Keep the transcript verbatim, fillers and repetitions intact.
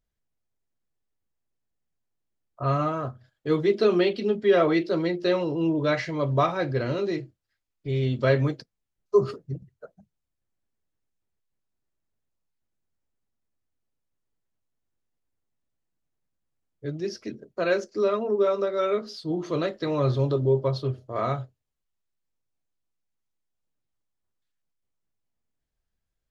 Ah, eu vi também que no Piauí também tem um, um lugar chamado Barra Grande, e vai muito. Eu disse que parece que lá é um lugar onde a galera surfa, né? Que tem umas ondas boas para surfar.